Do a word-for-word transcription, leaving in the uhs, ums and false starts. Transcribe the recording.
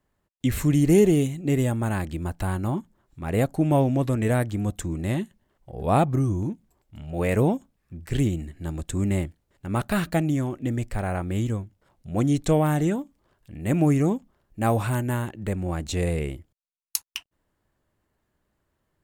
Iburi rĩrĩ nĩ rĩa marangi matano, marĩa kuma ũmotho nĩ rangi mũtune, wa blue, mwerũ, green na mũtune, na makahakanio nĩ mĩkarara mĩirũ. Mũnyito warĩo nĩ mũirũ na ũhana ndemwa J.